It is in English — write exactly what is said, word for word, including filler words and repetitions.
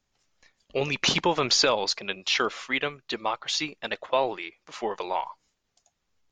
Only people themselves can ensure freedom, democracy and equality before the law.